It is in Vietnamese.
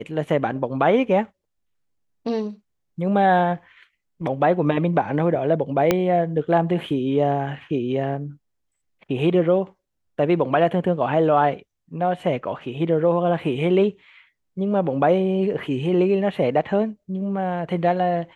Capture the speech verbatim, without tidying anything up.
ít là sẽ bán bóng bay kìa. Ừ. Nhưng mà bóng bay của mẹ mình bán hồi đó là bóng bay à, được làm từ khí à, khí à, khí hydro. Tại vì bóng bay là thường thường có hai loại, nó sẽ có khí hydro hoặc là khí heli. Nhưng mà bóng bay khí heli nó sẽ đắt hơn, nhưng mà thành ra là